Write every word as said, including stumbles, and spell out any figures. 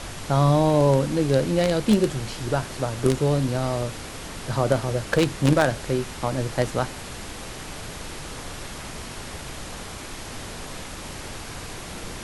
然后那个应该要定一个主题吧，是吧？比如说你要，好的好的，可以，明白了，可以，好，那就开始吧。